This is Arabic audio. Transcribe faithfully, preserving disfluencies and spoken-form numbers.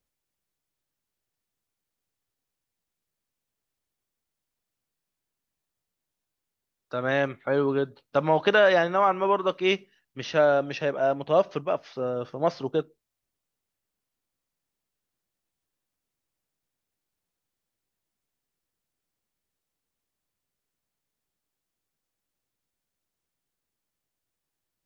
تمام، حلو جدا. طب ما هو كده يعني نوعا ما برضك ايه، مش ه... مش هيبقى متوفر بقى في في مصر وكده.